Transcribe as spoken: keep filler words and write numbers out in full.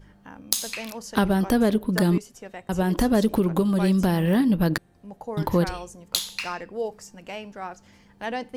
abantu abari kugamba abantu abari ku rugo muri mbara nibaga